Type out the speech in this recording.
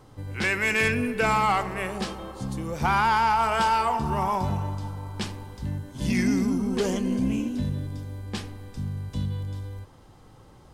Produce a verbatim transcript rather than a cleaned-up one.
Living in darkness to hide our wrong, you and me.